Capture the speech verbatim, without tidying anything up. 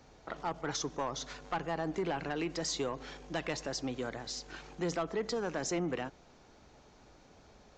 el pressupost per garantir la realització d'aquestes millores. Des del tretze de desembre